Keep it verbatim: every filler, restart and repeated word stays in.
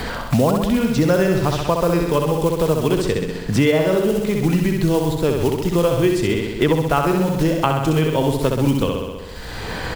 Montreal general হাসপাতালের কর্মকর্তারা বলেছেন যে এগারো জনকে গুলিবিদ্ধ অবস্থায় ভর্তি করা হয়েছে এবং তাদের মধ্যে আট জনের অবস্থা গুরুতর।